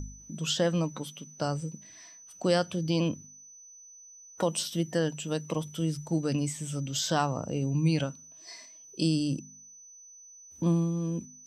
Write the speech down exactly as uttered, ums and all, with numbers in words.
душевна пустота, в която един по-чувствителен човек просто изгубен и се задушава и умира. И м-